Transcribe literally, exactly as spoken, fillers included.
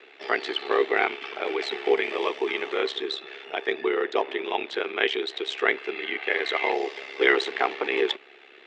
apprentice program. Uh, we're supporting the local universities. I think we're adopting long-term measures to strengthen the U K as a whole. Clear as a company is